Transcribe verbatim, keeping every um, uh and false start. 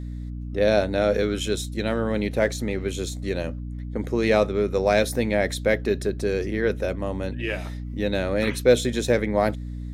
Yeah, no, it was just, you know, I remember when you texted me, it was just, you know, completely out of the blue, the last thing I expected to, to hear at that moment. Yeah. You know, and especially just having watched